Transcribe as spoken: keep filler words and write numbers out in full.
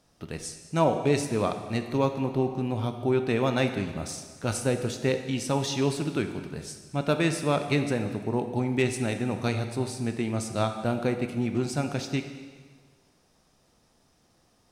です。なお、ベースではネットワークのトークンの発行予定はないと言います。ガス代としてイーサを使用するということです。またベースは現在のところコインベース内での開発を進めていますが、段階的に分散化していく